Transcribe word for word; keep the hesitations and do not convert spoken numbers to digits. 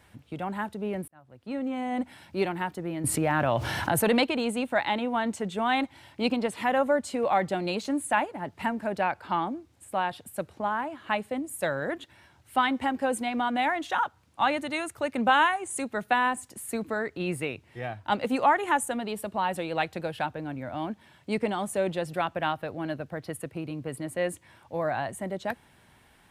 You don't have to be in South Lake Union. You don't have to be in Seattle. Uh, so to make it easy for anyone to join, you can just head over to our donation site at pemco.com slash supply hyphen surge. Find Pemco's name on there and shop. All you have to do is click and buy. Super fast, super easy. Yeah. Um, if you already have some of these supplies or you like to go shopping on your own, you can also just drop it off at one of the participating businesses or uh, send a check.